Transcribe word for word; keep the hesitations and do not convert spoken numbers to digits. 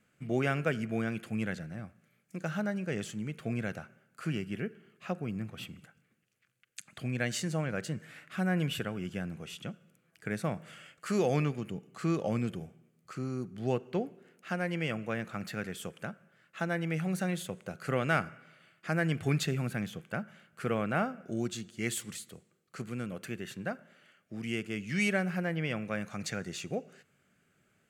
모양과 이 모양이 동일하잖아요. 그러니까 하나님과 예수님이 동일하다, 그 얘기를 하고 있는 것입니다. 동일한 신성을 가진 하나님이시라고 얘기하는 것이죠. 그래서 그 어느 누구도, 그 어느도, 그 무엇도 하나님의 영광의 광채가 될 수 없다. 하나님의 형상일 수 없다. 그러나 하나님 본체의 형상일 수 없다. 그러나 오직 예수 그리스도, 그분은 어떻게 되신다? 우리에게 유일한 하나님의 영광의 광채가 되시고